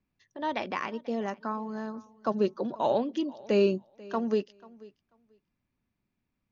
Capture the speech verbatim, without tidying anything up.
Nó nói đại đại đi kêu là con, ơ, công việc cũng ổn, kiếm tiền, công việc